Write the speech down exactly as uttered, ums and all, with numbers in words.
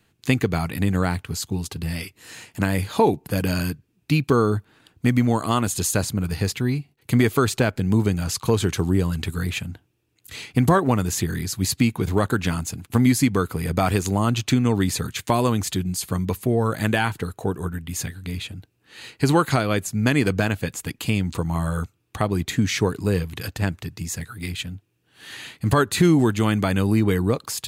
think about and interact with schools today. And I hope that a deeper, maybe more honest assessment of the history can be a first step in moving us closer to real integration. In part one of the series, we speak with Rucker Johnson from U C Berkeley about his longitudinal research following students from before and after court-ordered desegregation. His work highlights many of the benefits that came from our probably too short-lived attempt at desegregation. In part two, we're joined by Noliwe Rooks